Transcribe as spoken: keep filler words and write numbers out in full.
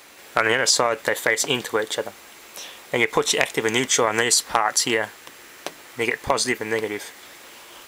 On the other side they face into each other. And you put your active and neutral on these parts here. You get positive and negative.